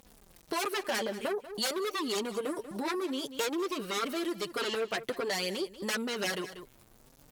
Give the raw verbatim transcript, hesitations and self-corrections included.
పూర్వకాలంలో ఎనిమిది ఏనుగులు భూమిని ఎనిమిది వేర్వేరు దిక్కులలో పట్టుకున్నాయని నమ్మేవారు.